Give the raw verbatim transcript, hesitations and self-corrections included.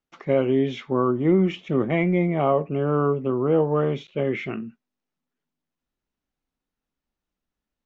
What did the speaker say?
Caddies were used to hanging out near the railway station.